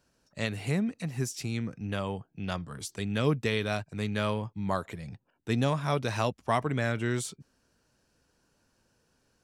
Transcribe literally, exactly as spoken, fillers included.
And him and his team know numbers. They know data and they know marketing. They know how to help property managers